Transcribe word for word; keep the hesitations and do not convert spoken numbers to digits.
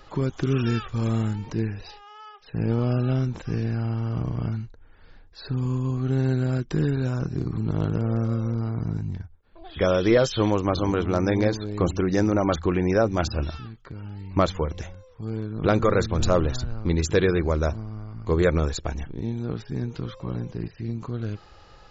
Cuatro elefantes se balanceaban sobre la tela de una araña. Cada día somos más hombres blandengues construyendo una masculinidad más sana, más fuerte. Blancos responsables, Ministerio de Igualdad, Gobierno de España. mil doscientos cuarenta y cinco le